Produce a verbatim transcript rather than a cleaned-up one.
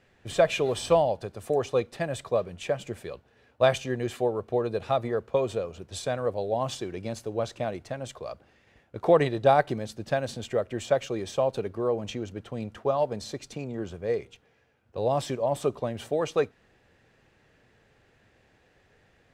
Sexual assault at the Forest Lake Tennis Club in Chesterfield. Last year, News four reported that Javier Pozo is at the center of a lawsuit against the West County Tennis Club. According to documents, the tennis instructor sexually assaulted a girl when she was between twelve and sixteen years of age. The lawsuit also claims Forest Lake